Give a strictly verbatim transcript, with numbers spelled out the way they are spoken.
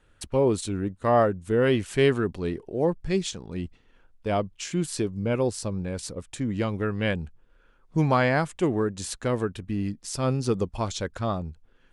disposed to regard very favorably or patiently the obtrusive meddlesomeness of two younger men, whom I afterward discovered to be sons of the Pasha Khan,